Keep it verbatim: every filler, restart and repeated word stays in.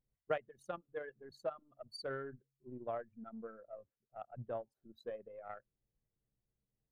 Right. There's some there there's some absurdly large number of uh, adults who say they are